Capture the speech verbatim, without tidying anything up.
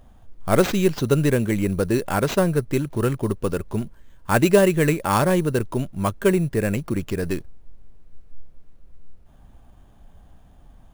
அரசியல் சுதந்திரங்கள் என்பது அரசாங்கத்தில் குரல் கொடுப்பதற்கும், அதிகாரிகளை ஆராய்வதற்கும் மக்களின் திறனை குறிக்கிறது.